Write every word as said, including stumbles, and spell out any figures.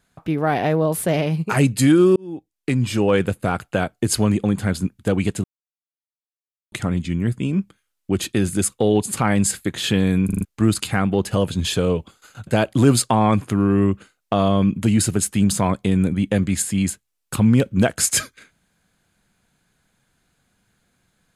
copyright, I will say. I do enjoy the fact that it's one of the only times that we get to County Junior theme, which is this old science fiction Bruce Campbell television show that lives on through um, the use of its theme song in the N B C's Coming Up Next